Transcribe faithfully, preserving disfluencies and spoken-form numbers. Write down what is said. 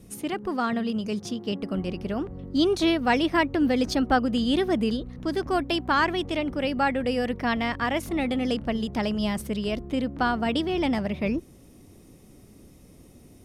சிறப்பு வானொலி நிகழ்ச்சி கேட்டுக்கொண்டிருக்கிறோம். இன்று வழிகாட்டும் வெளிச்சம் பகுதி இருபதில் புதுக்கோட்டை பார்வை திறன் குறைபாடுடையோருக்கான அரசு நடுநிலைப்பள்ளி தலைமை ஆசிரியர் திரு ப வடிவேலன் அவர்கள்